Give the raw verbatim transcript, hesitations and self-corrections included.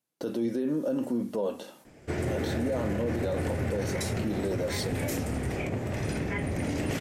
Dydw i ddim yn gwybod. Mae'n rhy anodd i gael popeth at 'i gilydd ers hynny.